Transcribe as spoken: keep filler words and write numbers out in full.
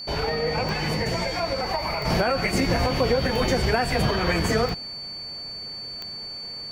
Claro que sí, Cajón Coyote, muchas gracias por la mención.